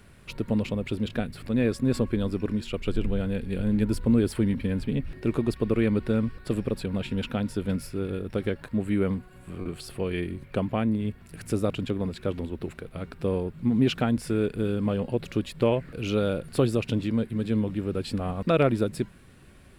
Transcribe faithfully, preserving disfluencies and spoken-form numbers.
koszty ponoszone przez mieszkańców. To nie jest, nie są pieniądze burmistrza przecież, bo ja nie, ja nie dysponuję swoimi pieniędzmi, tylko gospodarujemy tym, co wypracują nasi mieszkańcy, więc tak jak mówiłem w, w swojej kampanii, chcę zacząć oglądać każdą złotówkę. Tak? To mieszkańcy mają odczuć to, że coś zaoszczędzimy i będziemy mogli wydać na, na realizację